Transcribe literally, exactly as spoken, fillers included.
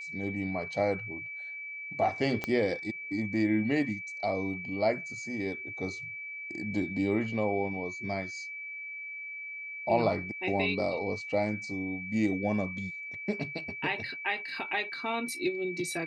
maybe in my childhood. But I think, yeah, if, if they remade it, I would like to see it because the, the original one was nice. Unlike no, the I one think... that was trying to be a wannabe. I, I, I can't even disagree.